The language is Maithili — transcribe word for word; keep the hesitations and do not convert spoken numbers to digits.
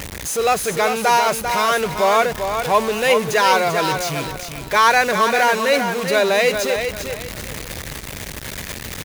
सलस गंदा स्थान पर हम नहीं जा रहल छी, कारण हमरा नहीं बुझल अछि